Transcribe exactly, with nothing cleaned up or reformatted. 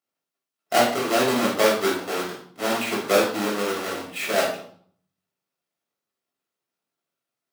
After writing a bug report, one should write the error and check